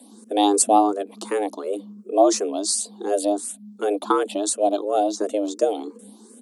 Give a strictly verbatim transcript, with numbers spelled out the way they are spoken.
The man swallowed it mechanically, motionless, as if unconscious what it was that he was doing.